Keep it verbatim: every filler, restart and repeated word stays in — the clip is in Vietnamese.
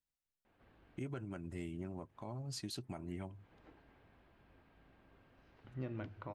Phía bên mình thì nhân vật có siêu sức mạnh gì không? Nhân vật có